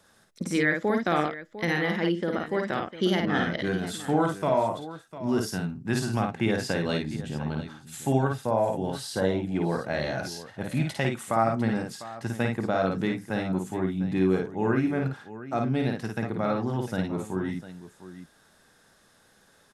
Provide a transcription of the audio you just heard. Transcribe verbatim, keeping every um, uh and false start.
Zero forethought, and I know how you feel about forethought. He had none of it. Goodness, forethought. Listen, this is my P S A, ladies and gentlemen. Forethought will save your ass. If you take five minutes to think about a big thing before you do it, or even a minute to think about a little thing before you